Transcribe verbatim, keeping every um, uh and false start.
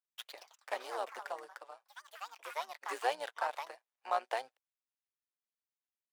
Камила Абдыкалыкова. Дизайнер карты. Монтань.